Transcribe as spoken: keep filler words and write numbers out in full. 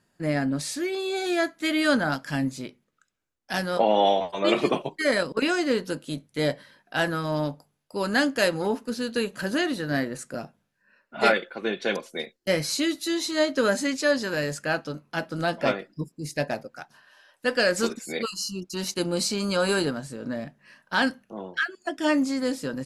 ね、あの、水泳やってるような感じ。あの、ああ、な水るほど。泳って泳いでる時って、あの、こう何回も往復するとき数えるじゃないですか。で、はい。風邪ひいちゃいますね。え、集中しないと忘れちゃうじゃないですか。あと、あと何回はい。往復したかとか。だからずっとそうですね。すごい集中して無心に泳いでますよね。あん、あんあな感じですよね。